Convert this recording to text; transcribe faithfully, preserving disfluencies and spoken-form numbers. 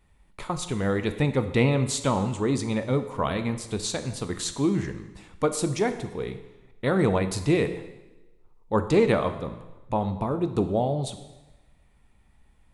Customary to think of damned stones raising an outcry against a sentence of exclusion, but subjectively, aerolites did, or data of them, bombarded the walls